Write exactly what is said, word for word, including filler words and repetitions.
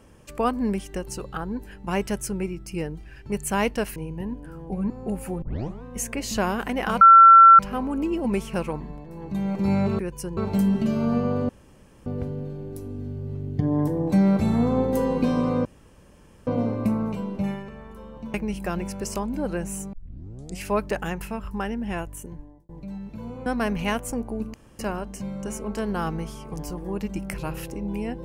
spornen mich dazu an, weiter zu meditieren, mir Zeit dafür nehmen und, oh Wunder, es geschah eine Art Harmonie um mich herum. Eigentlich gar nichts Besonderes. Ich folgte einfach meinem Herzen. Wenn meinem Herzen gut tat, das unternahm ich, und so wurde die Kraft in mir